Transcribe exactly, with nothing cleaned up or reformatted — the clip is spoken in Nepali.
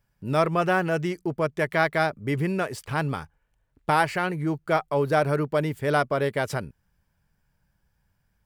नर्मदा नदी उपत्यकाका विभिन्न स्थानमा पाषाण युगका औजारहरू पनि फेला परेका छन्।